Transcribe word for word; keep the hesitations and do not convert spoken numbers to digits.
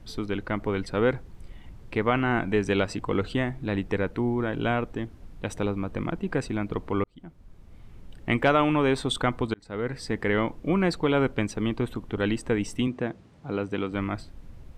estos del campo del saber, que van a, desde la psicología, la literatura, el arte, hasta las matemáticas y la antropología. En cada uno de esos campos del saber se creó una escuela de pensamiento estructuralista distinta a las de los demás.